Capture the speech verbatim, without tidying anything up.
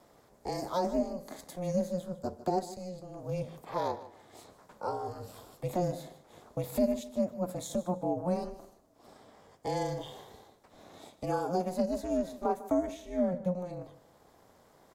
And I think, to me, this is the best season we have had. Um, because we finished it with a Super Bowl win. And, you know, like I said, this was my first year doing